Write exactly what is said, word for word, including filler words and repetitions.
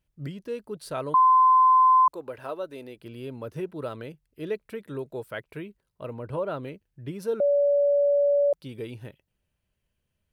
बीते कुछ सालों को बढ़ावा देने के लिए मधेपुरा में इलेक्ट्रिक लोको फैक्ट्री और मढ़ौरा में डीज़ल की गई हैं।